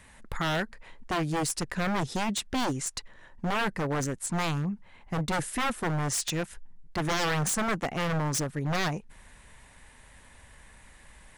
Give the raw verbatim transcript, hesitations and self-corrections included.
park there used to come a huge beast, Norka was its name, and do fearful mischief, devouring some of the animals every night.